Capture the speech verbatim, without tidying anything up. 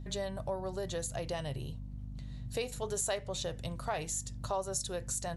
origin or religious identity. Faithful discipleship in Christ calls us to extend